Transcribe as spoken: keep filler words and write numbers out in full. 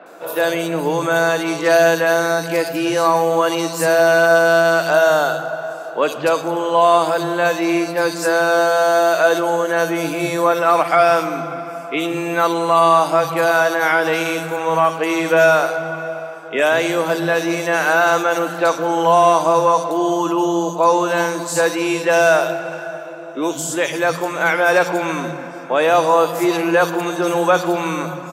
منهما رجالا كثيرا ونساء واتقوا الله الذي تساءلون به والأرحام إن الله كان عليكم رقيبا يا أيها الذين آمنوا اتقوا الله وقولوا قولا سديدا يصلح لكم أعمالكم ويغفر لكم ذنوبكم